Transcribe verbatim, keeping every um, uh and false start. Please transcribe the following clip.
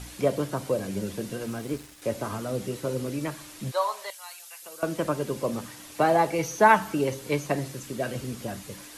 Ya tú estás fuera, y en el centro de Madrid, que estás al lado del Tirso de Molina, ¿dónde no hay un restaurante para que tú comas? Para que sacies esa necesidad de hincharte.